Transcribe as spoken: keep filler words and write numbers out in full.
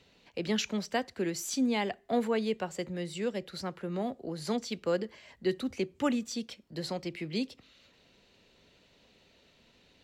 Eh bien, je constate que le signal envoyé par cette mesure est tout simplement aux antipodes de toutes les politiques de santé publique.